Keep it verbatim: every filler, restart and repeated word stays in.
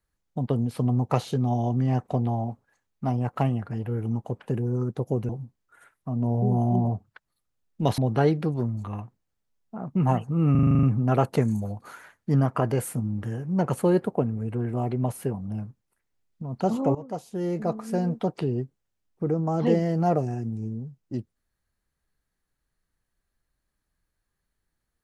本当にその昔の都のなんやかんやがいろいろ残ってるところで、あうんうん。のーまあ、その大部分が、あまあ、うーはい。ん、奈良県も田舎ですんで、なんかそういうところにもいろいろありますよね。まあ、確かそうです私、学生のね。時、車はい。で奈良に行っ